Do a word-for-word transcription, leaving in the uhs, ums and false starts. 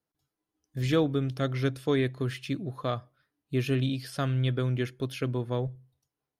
"Wziąłbym także twoje kości ucha, jeżeli ich sam nie będziesz potrzebował."